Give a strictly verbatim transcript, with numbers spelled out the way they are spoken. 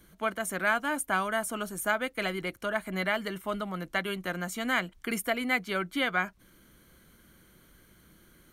Puerta cerrada, hasta ahora solo se sabe que la directora general del Fondo Monetario Internacional, Kristalina Georgieva,